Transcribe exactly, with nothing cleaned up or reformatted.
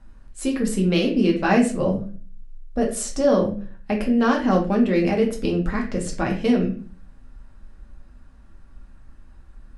Secrecy may be advisable, but still, I could not help wondering at its being practiced by him.